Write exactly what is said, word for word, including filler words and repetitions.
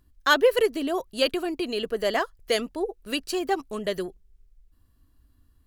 అభివృద్ధిలో ఎటువంటి నిలుపుదల, తెంపు, విచ్ఛేదం ఉండదు.